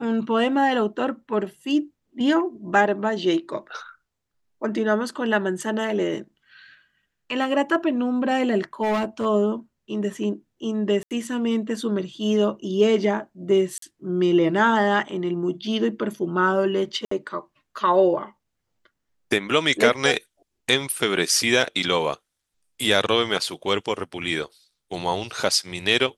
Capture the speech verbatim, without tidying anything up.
un poema del autor Porfirio Barba Jacob. Continuamos con La manzana del Edén. En la grata penumbra de la alcoba todo, indeci- indecisamente sumergido, y ella desmelenada en el mullido y perfumado leche de ca- caoba. Tembló mi Leche, carne enfebrecida y loba, y arróbeme a su cuerpo repulido, como a un jazminero